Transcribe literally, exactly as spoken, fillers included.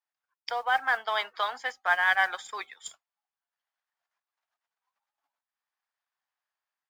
Tobar mandó entonces parar a los suyos.